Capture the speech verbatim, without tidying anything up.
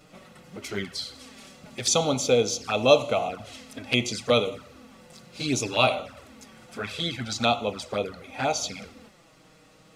which reads, "If someone says, 'I love God,' and hates his brother, he is a liar. For he who does not love his brother whom he has seen